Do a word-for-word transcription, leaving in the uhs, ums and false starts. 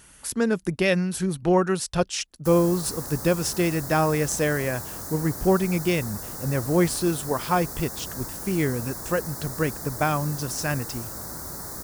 Spokesmen of the Gens whose borders touched those of the devastated Dalias area were reporting again, and their voices were high-pitched with fear that threatened to break the bounds of sanity.